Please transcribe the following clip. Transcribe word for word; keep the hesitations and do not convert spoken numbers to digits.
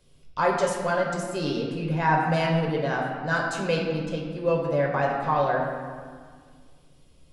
I just wanted to see if you'd have manhood enough not to make me take you over there by the collar.